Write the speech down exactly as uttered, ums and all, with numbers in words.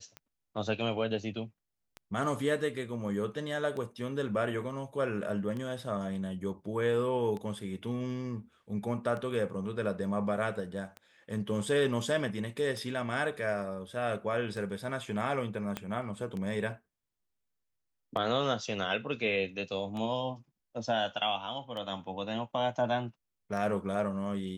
No sé qué me puedes decir tú. Mano, fíjate que como yo tenía la cuestión del bar, yo conozco al, al dueño de esa vaina, yo puedo conseguirte un, un contacto que de pronto te las dé más baratas ya. Entonces, no sé, me tienes que decir la marca, o sea, cuál, cerveza nacional o internacional, no sé, tú me dirás. Mano, nacional, porque de todos modos, o sea, trabajamos, pero tampoco tenemos para gastar tanto. Claro, claro, ¿no? Y,